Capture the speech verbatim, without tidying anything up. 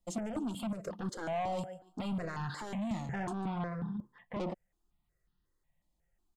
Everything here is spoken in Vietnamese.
Xong đến lúc mình xem mình tưởng ôi trời ơi, đây mà là khen ấy à. À, thì